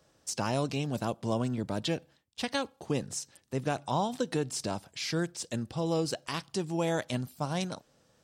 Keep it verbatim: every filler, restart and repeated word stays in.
Style game without blowing your budget? Check out Quince. They've got all the good stuff, shirts and polos, activewear, and fine